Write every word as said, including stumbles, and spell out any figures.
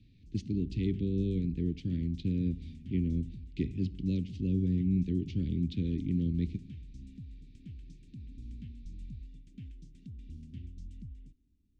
this little table, and they were trying to, you know, get his blood flowing. They were trying to, you know, make it